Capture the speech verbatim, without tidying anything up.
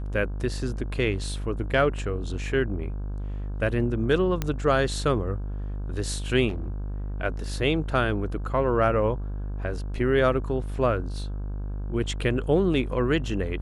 that this is the case, for the Gauchos assured me that in the middle of the dry summer, this stream, at the same time with the Colorado, has periodical floods, which can only originate